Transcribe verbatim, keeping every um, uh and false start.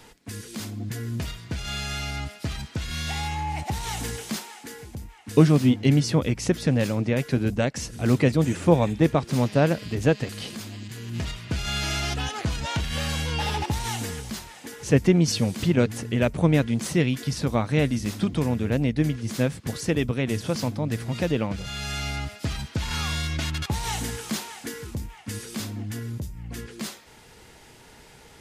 Aujourd'hui, émission exceptionnelle en direct de Dax à l'occasion du forum départemental des A T E C. Cette émission pilote est la première d'une série qui sera réalisée tout au long de l'année deux mille dix-neuf pour célébrer les soixante ans des Francas des Landes.